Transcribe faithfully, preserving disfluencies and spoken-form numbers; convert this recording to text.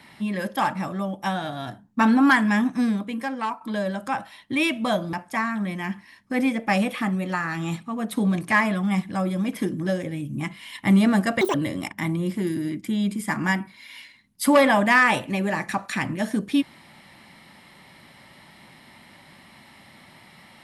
นี่หรือจอดแถวลงเอ่อปั๊มน้ำมันมั้งอืมปิงก็ล็อกเลยแล้วก็รีบเบิ่งรับจ้างเลยนะเพื่อที่จะไปให้ทันเวลาไงเพราะว่าประชุมมันใกล้แล้วไงเรายังไม่ถึงเลยอะไรอย่างเงี้ยอันนี้มันก็เป็นส่วนหนึ่งอ่ะอันนี้คือที่ที่สามารถช่วยเราได้ในเวลาขับขันก็คือพี่